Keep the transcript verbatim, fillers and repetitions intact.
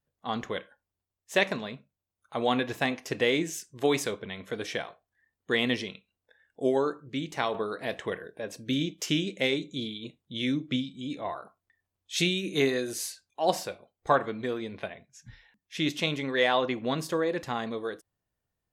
on Twitter. Secondly, I wanted to thank today's voice opening for the show, Brianna Jean, or B Tauber at Twitter. That's B T A E U B E R. She is also part of a million things. She's changing reality one story at a time over at